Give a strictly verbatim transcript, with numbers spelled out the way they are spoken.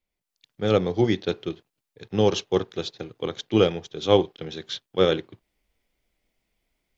Me oleme huvitatud, et noorsportlastel oleks tulemuste saavutamiseks vajalikud